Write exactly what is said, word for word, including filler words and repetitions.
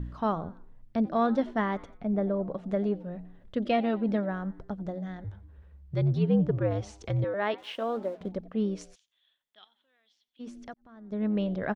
caul, and all the fat and the lobe of the liver, together with the rump of the lamb. Then giving the breast and the right shoulder to the priests, the offerers feast upon the remainder of